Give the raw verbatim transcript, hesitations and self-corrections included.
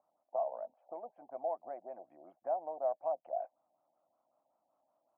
tolerance. To listen to more great interviews, download our podcast.